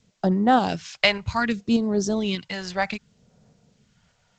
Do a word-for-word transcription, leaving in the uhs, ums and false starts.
enough. And part of being resilient is recognizing